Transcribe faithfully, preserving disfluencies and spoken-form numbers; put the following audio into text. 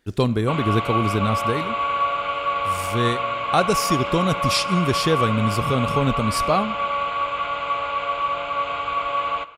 סרטון ביום, בגלל זה קראו לזה נאס דיילי, ועד הסרטון ה-תשעים ושבע, אם אני זוכר נכון את המספר,